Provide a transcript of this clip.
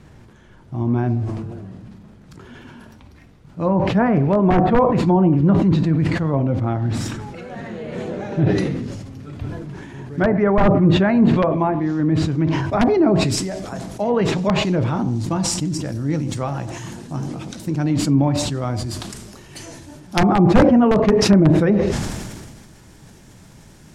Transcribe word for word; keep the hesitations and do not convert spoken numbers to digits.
Amen. Okay, well, my talk this morning is nothing to do with coronavirus. Maybe a welcome change, but it might be remiss of me. But have you noticed, yeah, all this washing of hands, my skin's getting really dry. I think I need some moisturisers. I'm, I'm taking a look at Timothy.